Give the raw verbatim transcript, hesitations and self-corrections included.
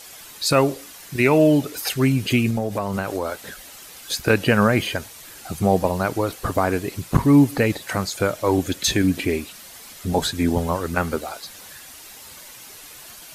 So the old three G mobile network, it's third generation of mobile networks, provided improved data transfer over two G. Most of you will not remember that.